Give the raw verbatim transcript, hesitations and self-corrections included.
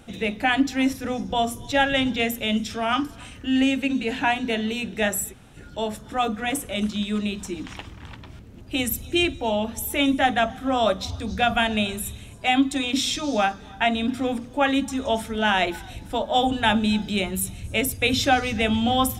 the country through both challenges and triumph, leaving behind a legacy of progress and unity. His people-centered approach to governance aimed to ensure an improved quality of life for all Namibians, especially the most